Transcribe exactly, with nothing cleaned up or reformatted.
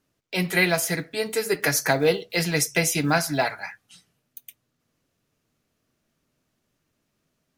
Entre las serpientes de cascabel es la especie más larga.